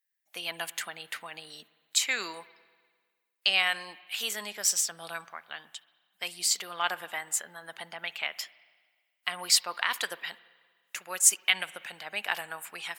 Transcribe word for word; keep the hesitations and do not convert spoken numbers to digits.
the end of twenty twenty-two, and he's an ecosystem builder in Portland. They used to do a lot of events, and then the pandemic hit. And we spoke after the pan- towards the end of the pandemic. I don't know if we have